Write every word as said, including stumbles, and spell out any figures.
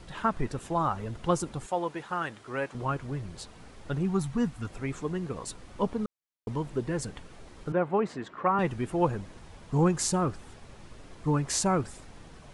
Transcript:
happy to fly and pleasant to follow behind great white wings, and he was with the three flamingos, up in the above the desert, and their voices cried before him, "Going south, going south."